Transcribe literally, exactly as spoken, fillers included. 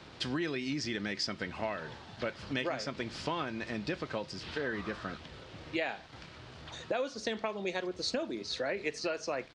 It's really easy to make something hard, but making right. something fun and difficult is very different. Yeah. That was the same problem we had with the Snow Beasts, right? It's, it's like,